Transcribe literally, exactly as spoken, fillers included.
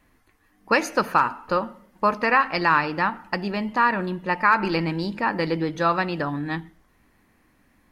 Questo fatto porterà Elaida a diventare un'implacabile nemica delle due giovani donne.